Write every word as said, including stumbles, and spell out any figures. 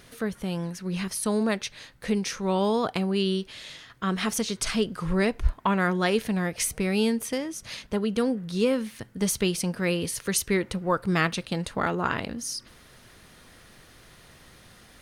for things. We have so much control, and we um, have such a tight grip on our life and our experiences that we don't give the space and grace for Spirit to work magic into our lives.